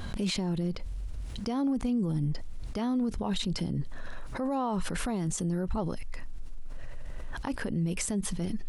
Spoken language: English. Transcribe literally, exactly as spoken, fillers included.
They shouted, "Down with England! Down with Washington! Hurrah for France and the Republic!" I couldn't make sense of it.